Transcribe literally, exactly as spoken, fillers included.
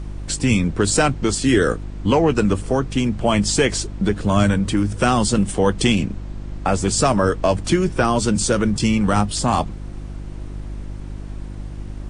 sixteen percent this year, lower than the fourteen point six percent decline in two thousand fourteen. As the summer of two thousand seventeen wraps up,